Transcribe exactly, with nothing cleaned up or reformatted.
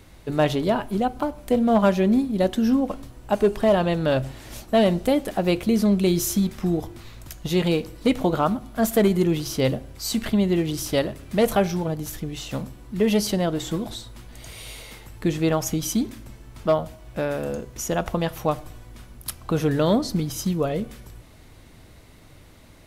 Le Mageia, il n'a pas tellement rajeuni, il a toujours à peu près la même, la même tête, avec les onglets ici pour gérer les programmes, installer des logiciels, supprimer des logiciels, mettre à jour la distribution, le gestionnaire de sources, que je vais lancer ici. Bon, euh, c'est la première fois que je le lance, mais ici, ouais.